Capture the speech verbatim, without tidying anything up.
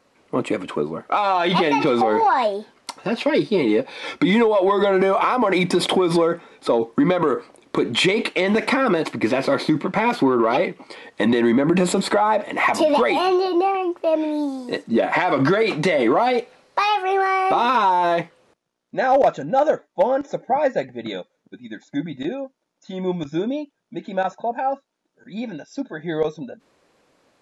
Why don't you have a Twizzler? Oh, you can't eat Twizzler. Toy. That's right, you can't eat it. But you know what we're going to do? I'm going to eat this Twizzler. So remember, put Jake in the comments because that's our super password, right? And then remember to subscribe and have to a great... To the engineering family. Yeah, have a great day, right? Bye, everyone. Bye. Now watch another fun surprise egg video with either Scooby-Doo, Team Umizoomi, Mickey Mouse Clubhouse, or even the superheroes from the